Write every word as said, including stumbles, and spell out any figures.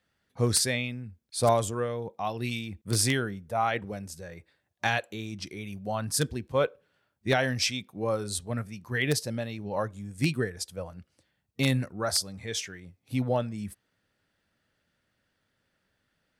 Hossein Sazaro Ali Vaziri died Wednesday at age eighty-one. Simply put, the Iron Sheik was one of the greatest, and many will argue the greatest villain in wrestling history. He won the